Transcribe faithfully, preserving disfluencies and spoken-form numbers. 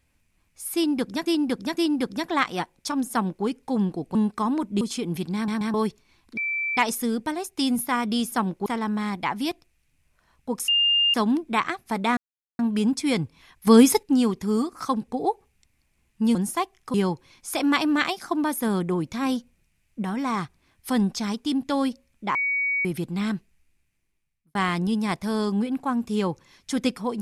Xin được nhắc tin được nhắc tin được nhắc lại ạ, trong dòng cuối cùng của cùng có một điều chuyện Việt Nam thôi. Đại sứ Palestine Saadi Sòng của Salama đã viết: cuộc sống đã và đang biến chuyển với rất nhiều thứ không cũ. Nhưng cuốn sách có điều sẽ mãi mãi không bao giờ đổi thay. Đó là phần trái tim tôi đã về Việt Nam. Và như nhà thơ Nguyễn Quang Thiều, Chủ tịch Hội